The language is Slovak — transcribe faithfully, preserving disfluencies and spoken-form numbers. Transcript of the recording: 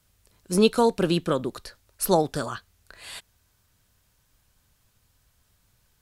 Vznikol prvý produkt – Slowtela.